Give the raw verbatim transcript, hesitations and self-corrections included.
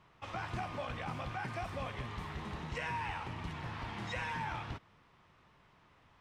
I'm back up on you. I'm back up on you. Yeah! Yeah!